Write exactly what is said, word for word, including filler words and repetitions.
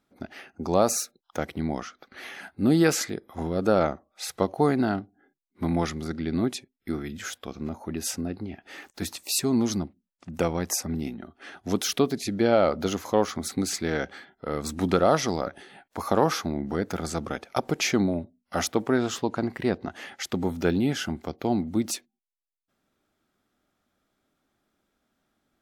Глаз так не может. Но если вода спокойная, мы можем заглянуть и увидеть, что там находится на дне. То есть все нужно давать сомнению. Вот что-то тебя даже в хорошем смысле взбудоражило, по-хорошему бы это разобрать. А почему? А что произошло конкретно? Чтобы в дальнейшем потом быть